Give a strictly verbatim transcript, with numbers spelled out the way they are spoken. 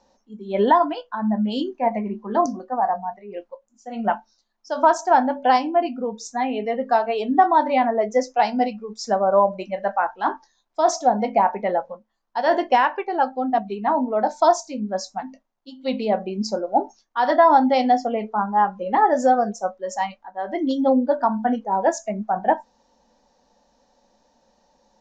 இது எல்லாமே அந்த மெயின் கேட்டகரிக்குள்ள உங்களுக்கு வர மாதிரி இருக்கும். சரிங்களா? ஸோ ஃபர்ஸ்ட் வந்து பிரைமரி குரூப்ஸ்னா எது எதுக்காக எந்த மாதிரியான லெட்ஜர்ஸ் பிரைமரி குரூப்ஸ்ல வரும் அப்படிங்கிறத பார்க்கலாம். ஃபர்ஸ்ட் வந்து கேபிட்டல் அக்கௌண்ட். அதாவது கேபிட்டல் அக்கௌண்ட் அப்படின்னா உங்களோட ஃபர்ஸ்ட் இன்வெஸ்ட்மெண்ட் ஈக்விட்டி அப்படின்னு சொல்லுவோம். அதுதான் வந்து என்ன சொல்லியிருப்பாங்க அப்படின்னா ரிசர்வ் அண்ட் சர்ப்ளஸ். அதாவது நீங்க உங்க கம்பெனிக்காக ஸ்பெண்ட் பண்ற